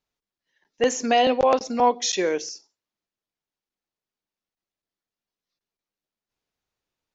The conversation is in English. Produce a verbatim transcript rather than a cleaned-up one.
The smell was noxious.